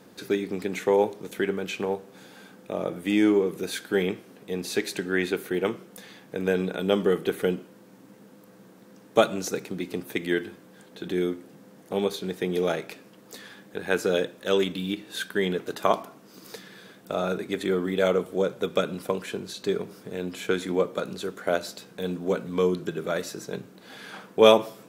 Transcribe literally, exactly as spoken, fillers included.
Basically, you can control the three-dimensional uh, view of the screen in six degrees of freedom, and then a number of different buttons that can be configured to do almost anything you like. It has a L E D screen at the top uh, that gives you a readout of what the button functions do and shows you what buttons are pressed and what mode the device is in. Well,